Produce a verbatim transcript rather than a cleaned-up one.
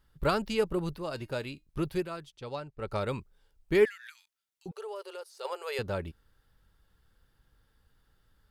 ప్రాంతీయ ప్రభుత్వ అధికారి పృథ్వీరాజ్ చవాన్ ప్రకారం, పేలుళ్లు ఉగ్రవాదుల సమన్వయ దాడి.